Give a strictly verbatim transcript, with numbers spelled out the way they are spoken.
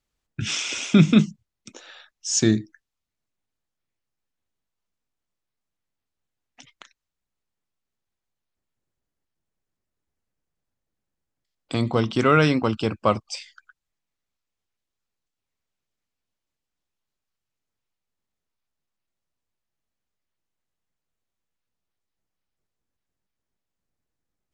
Sí, en cualquier hora y en cualquier parte.